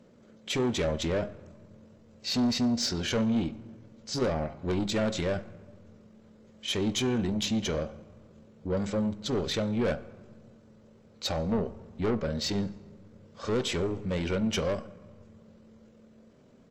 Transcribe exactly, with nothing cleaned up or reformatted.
秋皎洁，星星此生意，自尔为佳节。谁知临期者，闻风坐相悦。草木有本心，何求美人折？